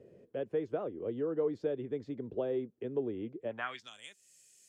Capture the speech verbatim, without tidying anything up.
At face value, a year ago he said he thinks he can play in the league, and now he's not answering.